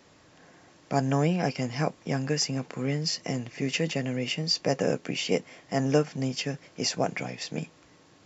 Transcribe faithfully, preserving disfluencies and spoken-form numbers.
but knowing I can help younger Singaporeans and future generations better appreciate and love nature is what drives me